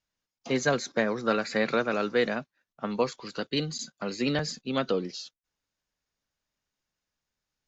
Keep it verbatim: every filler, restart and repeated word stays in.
És als peus de la serra de l'Albera, amb boscos de pins, alzines i matolls.